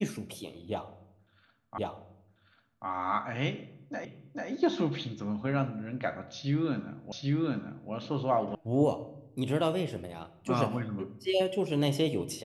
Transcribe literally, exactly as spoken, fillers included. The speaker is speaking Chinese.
艺术品一样样。啊，哎，那那艺术品怎么会让人感到饥饿呢？饥饿呢？我说实话，我不，你知道为什么呀？就是啊，为什么？那些就是那些有钱